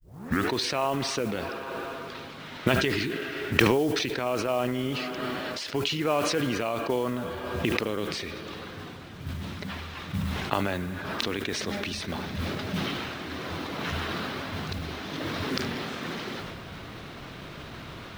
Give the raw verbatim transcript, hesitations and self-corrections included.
jako sám sebe. Na těch dvou přikázáních spočívá celý zákon i proroci. Amen. Tolik je slov písma.